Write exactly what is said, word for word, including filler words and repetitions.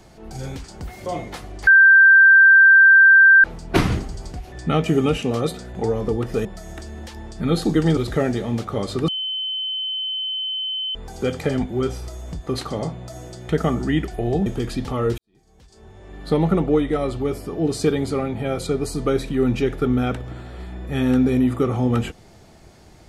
and then done. Now to initialized, or rather with a, and this will give me this currently on the car. So this that came with this car. Click on read all Apexi Pyro. So I'm not going to bore you guys with all the settings that are in here. So this is basically you inject the map, and then you've got a whole bunch.